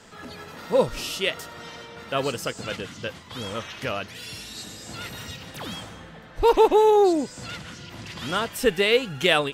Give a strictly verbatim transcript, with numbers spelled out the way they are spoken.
Oh, shit. That would have sucked if I did that. Oh, God. Woo-hoo-hoo! Not today, Gally.